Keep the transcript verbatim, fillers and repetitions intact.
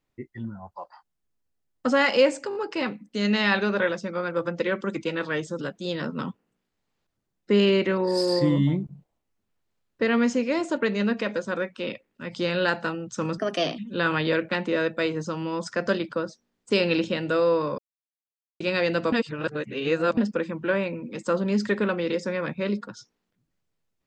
el nuevo papa. O sea, es como que tiene algo de relación con el papa anterior porque tiene raíces latinas, ¿no? Pero, Sí, pero me sigue sorprendiendo que a pesar de que aquí en LATAM somos como que la mayor cantidad de países somos católicos, siguen eligiendo, siguen habiendo papas de eso. Por ejemplo, en Estados Unidos creo que la mayoría son evangélicos.